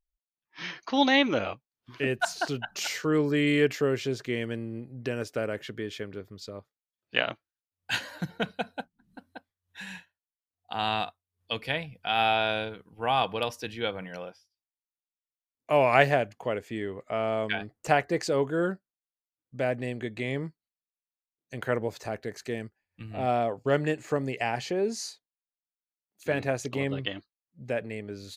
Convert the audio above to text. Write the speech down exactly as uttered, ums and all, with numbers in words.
Cool name, though. It's a truly atrocious game, and Dennis Didak should be ashamed of himself. Yeah. uh, okay. Uh, Rob, what else did you have on your list? Oh, I had quite a few. Um, okay. Tactics Ogre, bad name, good game. Incredible tactics game. Mm-hmm. Uh, Remnant from the Ashes, fantastic mm, game. That game. That name is